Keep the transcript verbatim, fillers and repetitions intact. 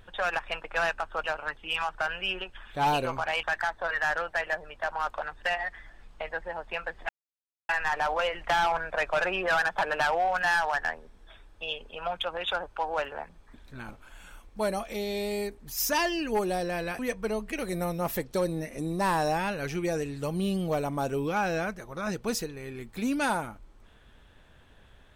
Mucho la gente que va de paso los recibimos Tandil, claro. Y por ahí acá sobre la ruta y los invitamos a conocer, entonces o siempre se van a la vuelta, un recorrido, van hasta la laguna, bueno, y, y, y muchos de ellos después vuelven. Claro. Bueno, eh, salvo la, la, la lluvia, pero creo que no, no afectó en, en nada, la lluvia del domingo a la madrugada, ¿te acordás? Después el, el clima...